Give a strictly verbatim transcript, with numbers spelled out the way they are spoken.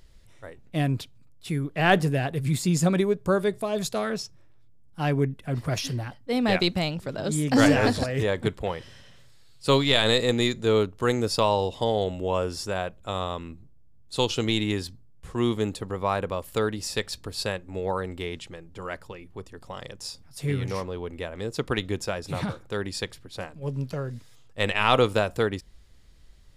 Right. And to add to that, if you see somebody with perfect five stars, I would I would question that. They might yeah. be paying for those. Exactly. Right. Yeah, good point. So yeah, and, and the, the bring this all home was that um, social media is proven to provide about thirty-six percent more engagement directly with your clients. That's huge. That you normally wouldn't get. I mean, it's a pretty good sized number, yeah. thirty-six percent. More than third. And out of that thirty